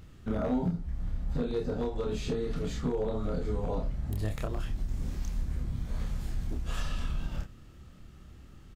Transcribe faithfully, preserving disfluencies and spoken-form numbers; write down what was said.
معروف فليتفضل الشيخ مشكورا مأجورا. جزاك الله خير.